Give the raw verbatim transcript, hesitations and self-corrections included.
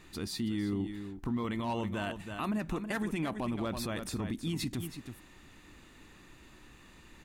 I see you promoting all of that. I'm going to put everything up on the website so it'll be easy to